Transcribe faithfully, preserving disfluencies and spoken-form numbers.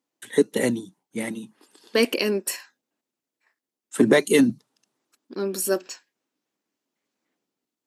في الحتة أني يعني باك اند في الباك إند بالظبط.